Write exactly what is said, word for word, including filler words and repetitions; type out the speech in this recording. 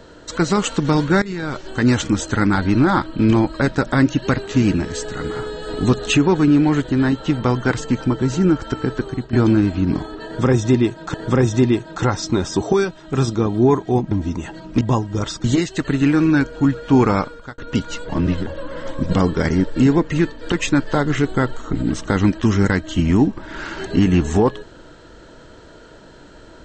Сказал, что Болгария, конечно, страна вина, но это антипартийная страна. Вот чего вы не можете найти в болгарских магазинах, так это крепленное вино. В разделе, в разделе «Красное сухое» разговор о вине. Болгарском. Есть определенная культура, как пить он ее в Болгарии. Его пьют точно так же, как, скажем, ту же ракию или водку.